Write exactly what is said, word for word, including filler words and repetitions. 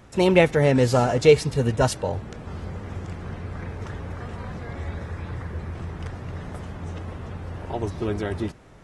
It's named after him, is uh, adjacent to the Dust Bowl. All those buildings are adjacent.